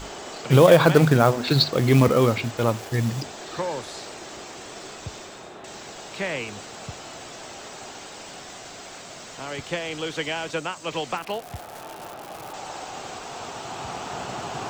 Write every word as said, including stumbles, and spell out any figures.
اللي هو اي حد ممكن يلعبها، مش لازم تبقى جيمر قوي عشان تلعب الجيم دي. كروس كين Harry Kane losing out in that little battle.